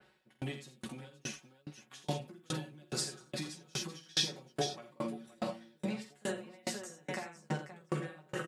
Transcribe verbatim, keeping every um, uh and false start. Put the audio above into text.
bonitos documentos, documentos que estão permanentemente a ser repetidos, mas depois que chegam um pouco mais ao final. Neste caso do programa